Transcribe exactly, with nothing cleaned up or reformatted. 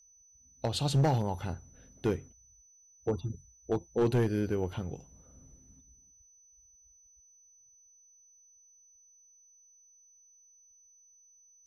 哦，沙尘暴很好看，对，我听我哦，对对对对，我看过。